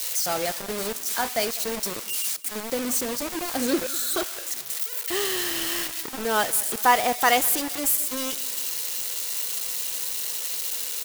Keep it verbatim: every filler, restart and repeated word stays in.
Sol e atualmente até explodiu. Delicioso mesmo. Nossa, e pare- é, parece simples e